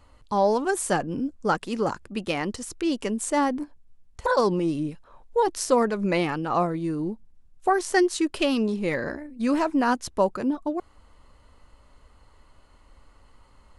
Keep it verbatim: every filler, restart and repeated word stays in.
All of a sudden, Lucky Luck began to speak and said, "Tell me, what sort of man are you? For since you came here, you have not spoken a word."